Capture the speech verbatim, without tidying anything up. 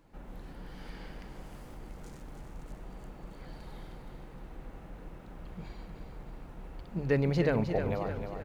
เดือนนี้ไม่ใช่เดือนของผมเลยว่ะ